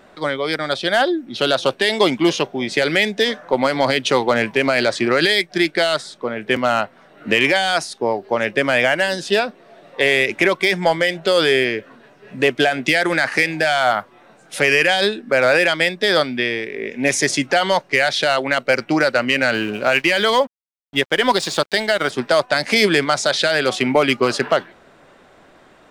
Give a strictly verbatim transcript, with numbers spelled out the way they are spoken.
Con el gobierno nacional, y yo la sostengo, incluso judicialmente, como hemos hecho con el tema de las hidroeléctricas, con el tema del gas, con, con el tema de ganancias. Eh, creo que es momento de, de plantear una agenda federal verdaderamente, donde necesitamos que haya una apertura también al, al diálogo, y esperemos que se sostengan resultados tangibles más allá de lo simbólico de ese pacto.